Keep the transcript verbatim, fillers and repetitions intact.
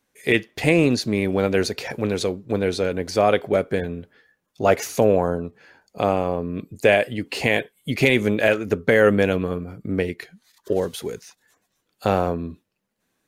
it pains me when there's a when there's a when there's an exotic weapon like Thorn um, that you can't you can't even at the bare minimum make orbs with. Um,